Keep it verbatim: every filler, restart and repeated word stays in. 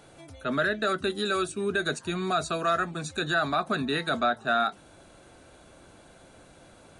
Kamar yadda watakila wasu daga cikin masu sauraron bin suka ji a makon da ya gabata,